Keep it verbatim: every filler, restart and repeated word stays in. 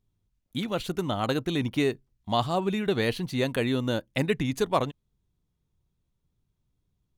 ഈ വർഷത്തെ നാടകത്തിൽ എനിക്ക് മഹാബലിയുടെ വേഷം ചെയ്യാൻ കഴിയുമെന്ന് എന്റെ ടീച്ചർ പറഞ്ഞു.